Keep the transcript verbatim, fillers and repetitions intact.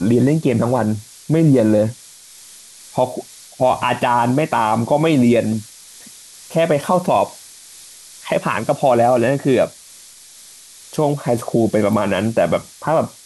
เรียนเล่นเกมทั้งวันไม่เรียนเลยพอพออาจารย์ไม่ตามก็ไม่เรียนแค่ไปเข้าสอบให้ผ่านก็พอแล้วแล้วนั่นคือแบบช่วงไฮสคูลเป็นประมาณนั้นแต่แบบถ้าแบบ